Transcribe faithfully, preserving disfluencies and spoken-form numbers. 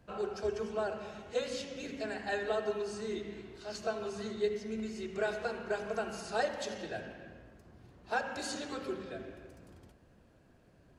Bu çocuklar hiçbir tane evladımızı, hastamızı, yetimimizi bıraktan, bırakmadan sahip çıktılar. Hepsini götürdüler.